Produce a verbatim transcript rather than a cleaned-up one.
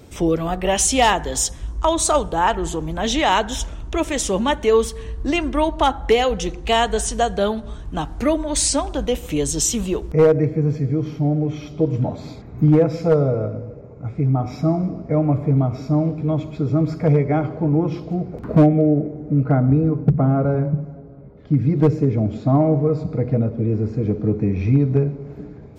Foram agraciadas. Ao saudar os homenageados, professor Matheus lembrou o papel de cada cidadão na promoção da defesa civil. É, a defesa civil somos todos nós. E essa afirmação é uma afirmação que nós precisamos carregar conosco como um caminho para que vidas sejam salvas, para que a natureza seja protegida,